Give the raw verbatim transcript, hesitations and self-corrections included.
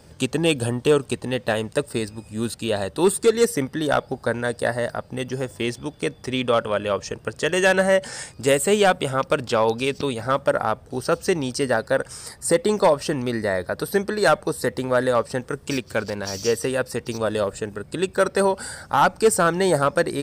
कितने घंटे और कितने टाइम तक फेसबुक यूज़ किया है। तो उसके लिए सिंपली आपको करना क्या है, अपने जो है फेसबुक के थ्री डॉट वाले ऑप्शन पर चले जाना है। जैसे ही आप यहाँ पर जाओगे तो यहाँ पर आपको सबसे नीचे जाकर सेटिंग का ऑप्शन मिल जाएगा। तो सिंपली आपको सेटिंग वाले ऑप्शन पर क्लिक कर देना है। जैसे ही आप सेटिंग वाले ऑप्शन पर क्लिक करते हो, आपके सामने यहाँ पर एक